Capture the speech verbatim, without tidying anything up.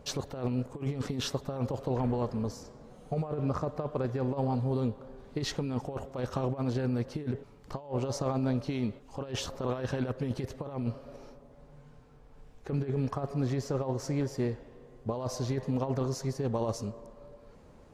қиыншылықтарын, көрген қиыншылықтарын тоқталған болатынбыз. Омар ибн Хаттаб радиаллаху анхудың ешкімнен қорықпай Қағбаның жанына келіп, тауап жасағаннан кейін Құрайыштықтарға айқайлап, мен кетіп барамын. Кімде-кім қатыны жесір қалғысы келсе, баласы жетім қалдырғысы келсе, баласын